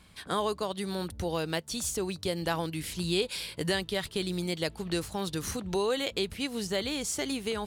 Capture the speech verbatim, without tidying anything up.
Un record du monde pour Mathys ce week-end a rendu Flier. Dunkerque éliminé de la Coupe de France de football. Et puis vous allez saliver en